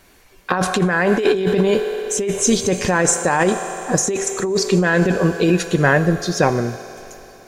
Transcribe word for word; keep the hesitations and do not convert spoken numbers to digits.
Auf Gemeindeebene setzt sich der Kreis Dai aus sechs Großgemeinden und elf Gemeinden zusammen.